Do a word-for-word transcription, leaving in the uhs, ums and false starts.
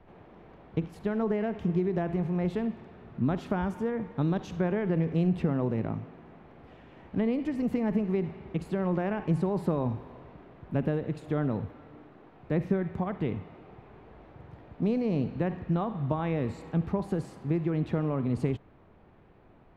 External data can give you that information much faster and much better than your internal data. And an interesting thing I think with external data is also that they're external. They're third party, meaning that not biased and processed with your internal organization.